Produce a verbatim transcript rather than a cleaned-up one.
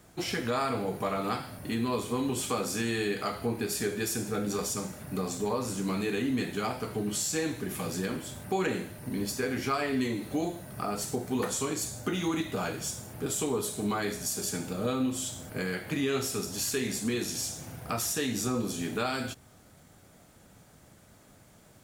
chegaram ao Paraná e nós vamos fazer acontecer a descentralização das doses de maneira imediata, como sempre fazemos. Porém, o Ministério já elencou as populações prioritárias. Pessoas com mais de sessenta anos, é, crianças de seis meses a seis anos de idade,